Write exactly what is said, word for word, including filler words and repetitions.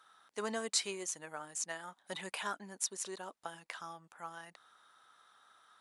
There were no tears in her eyes now, and her countenance was lit up by a calm pride.